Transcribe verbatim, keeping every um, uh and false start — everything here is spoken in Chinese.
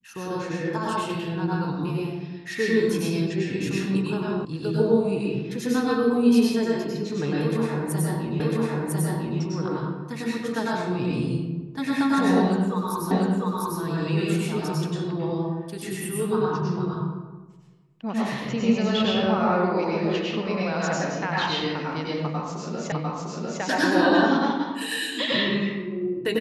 说是大学城的那个旁边是以前只是一块一个公寓，就是那个公寓现在已经就是没多少人在里面没多少人在里面住了嘛，但是不知道什么原因。但是当时我们房子呢房子呢也没有去了解这么多，就去租嘛住嘛。哇，听你这么说的话，如果以后去，说不定我要选大学旁边的房子了，房子了，吓死我了。嗯，对。